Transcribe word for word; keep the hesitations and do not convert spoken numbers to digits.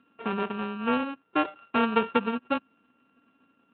Generalmente nelle sedute